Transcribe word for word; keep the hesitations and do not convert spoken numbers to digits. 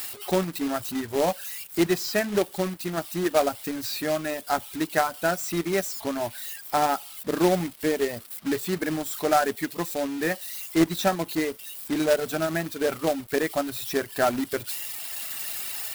continuativo, ed essendo continuativa la tensione applicata si riescono a rompere le fibre muscolari più profonde, e diciamo che il ragionamento del rompere, quando si cerca l'ipertrofia